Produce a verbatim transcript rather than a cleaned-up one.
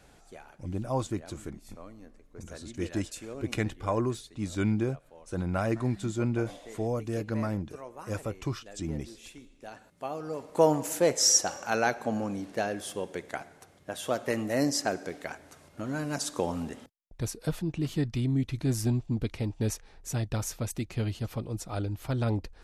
um den Ausweg zu finden. Und das ist wichtig, bekennt Paulus die Sünde, seine Neigung zur Sünde vor der Gemeinde. Er vertuscht sie nicht. Paolo confessa alla comunità il suo peccato, la sua tendenza al peccato, non la nasconde. Das öffentliche, demütige Sündenbekenntnis sei das, was die Kirche von uns allen verlangt,